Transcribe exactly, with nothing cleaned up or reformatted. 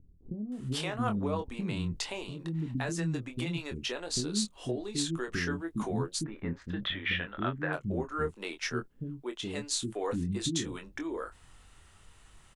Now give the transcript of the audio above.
cannot well be maintained, as in the beginning of Genesis, Holy Scripture records the institution of that order of nature which henceforth is to endure.